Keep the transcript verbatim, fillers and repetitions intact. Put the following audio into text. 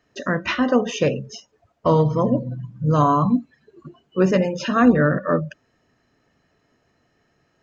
are paddle-shaped, oval, long, with an entire or